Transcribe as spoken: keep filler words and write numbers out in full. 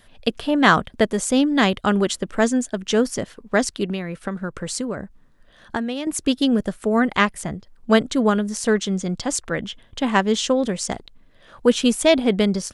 It came out that the same night on which the presence of Joseph rescued Mary from her pursuer, a man speaking with a foreign accent went to one of the surgeons in Testbridge to have his shoulder set, which he said had been dislocated